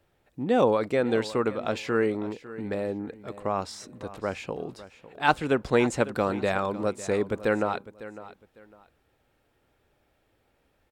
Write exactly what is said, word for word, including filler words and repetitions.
No, again, they're sort of ushering men across the threshold. After their planes have gone down, let's say, but they're not